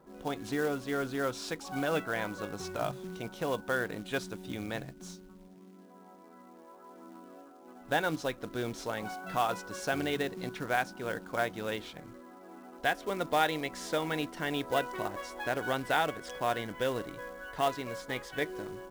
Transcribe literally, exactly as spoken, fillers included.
zero point zero zero zero six milligrams of the stuff can kill a bird in just a few minutes. Venoms like the boomslings cause disseminated intravascular coagulation. That's when the body makes so many tiny blood clots that it runs out of its clotting ability, causing the snake's victim